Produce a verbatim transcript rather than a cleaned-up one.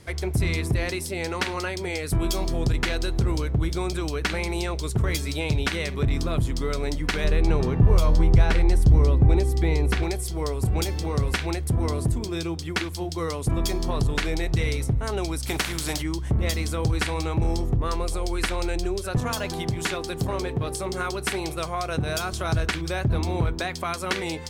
Like them tears, daddy's here, no more nightmares. We gon' pull together through it, we gon' do it. Laney uncle's crazy, ain't he? Yeah, but he loves you, girl, and you better know it. We're all we got in this world. When it spins, when it swirls, when it whirls, when it twirls. Two little beautiful girls looking puzzled in a daze. I know it's confusing you. Daddy's always on the move, mama's always on the news. I try to keep you sheltered from it, but somehow it seems the harder that I try to do that, the more it backfires on me.